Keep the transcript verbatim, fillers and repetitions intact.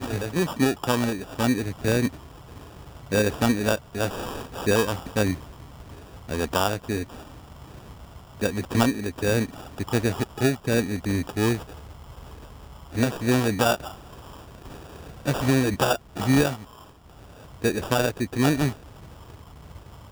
This will come at the front of the curtain, at the front of that, that skirt I studied, at the back of it, at the front of the curtain, because if two curtains do the curve, you have to do like that, you have to do like that to do that, that the fire could come out in.